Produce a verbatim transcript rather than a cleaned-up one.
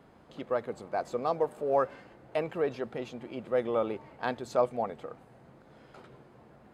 Keep records of that. So number four, encourage your patient to eat regularly and to self-monitor.